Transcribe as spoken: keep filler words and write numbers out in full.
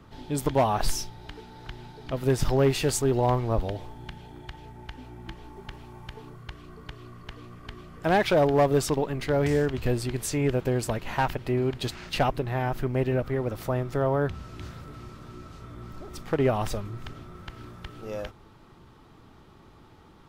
is the boss of this hellaciously long level. And actually I love this little intro here because you can see that there's like half a dude just chopped in half who made it up here with a flamethrower. It's pretty awesome. Yeah.